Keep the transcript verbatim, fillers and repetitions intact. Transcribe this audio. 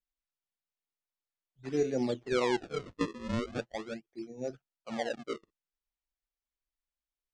Бир эле материалдык агенттигиңер